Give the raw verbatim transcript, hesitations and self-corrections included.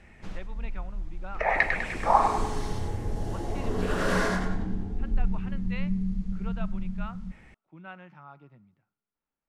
대부분의 경우는 우리가 어떻게 한다고 하는데 그러다 보니까 고난을 당하게 됩니다.